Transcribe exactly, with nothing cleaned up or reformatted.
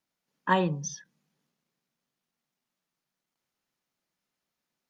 eins